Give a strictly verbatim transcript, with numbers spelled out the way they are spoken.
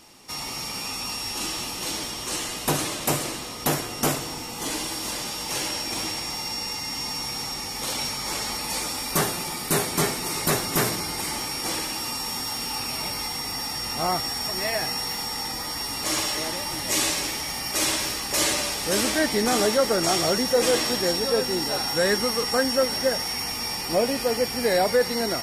À. Không nghe à? Vậy cái chuyện nó lấy cho tôi nó ở đi tới cái cái cái cái cái vậy tôi tôi tôi cái ở đi tới cái cái này要不要听呢？